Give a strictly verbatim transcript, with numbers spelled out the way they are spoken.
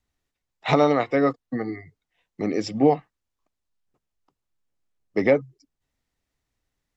هل انا محتاج اكتر من من اسبوع؟ بجد؟